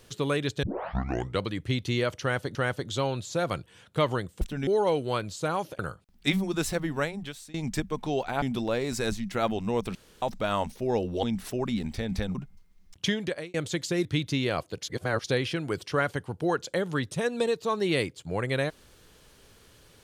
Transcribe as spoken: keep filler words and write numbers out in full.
The latest in W P T F traffic, traffic zone seven, covering four oh one South. Even with this heavy rain, just seeing typical afternoon delays as you travel north or southbound four oh one, forty, and ten ten. Tune to A M six eighty P T F, the fire station with traffic reports every ten minutes on the eights, morning and afternoon.